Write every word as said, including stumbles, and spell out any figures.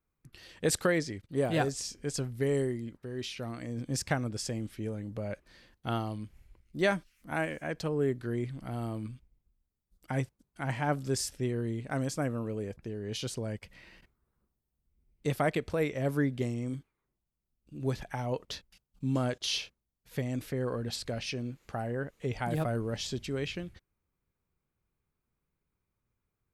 It's crazy. Yeah, yeah. It's it's a very, very strong, it's kind of the same feeling, but um, yeah, I, I totally agree. Um, I I have this theory. I mean, it's not even really a theory. It's just like, if I could play every game without much fanfare or discussion prior, a Hi-Fi yep. Rush situation,